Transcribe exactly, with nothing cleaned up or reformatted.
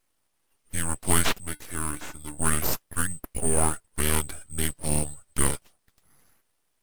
He replaced Mick Harris in the Red String Corps band Napalm Death.